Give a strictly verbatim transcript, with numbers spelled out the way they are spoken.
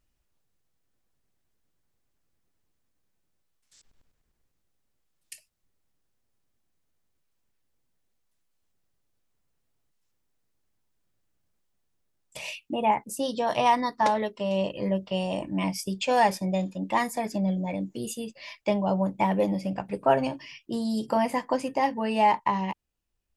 Mira, sí, yo he anotado lo que, lo que me has dicho, ascendente en Cáncer, siendo lunar en Piscis, tengo a, Bu- a Venus en Capricornio, y con esas cositas voy a,